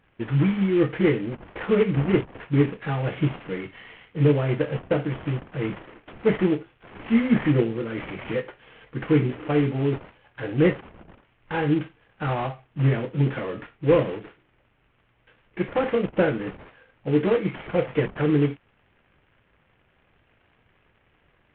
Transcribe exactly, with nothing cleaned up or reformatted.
that we Europeans coexist with our history in a way that establishes a special fusional relationship between fables and myths and our real and current world. To try to understand this, I would like you to try to guess how many